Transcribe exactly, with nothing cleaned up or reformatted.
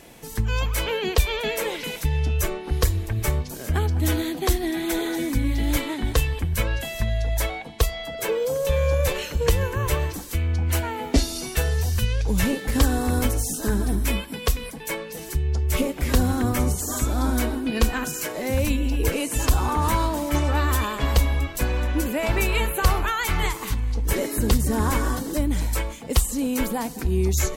Like years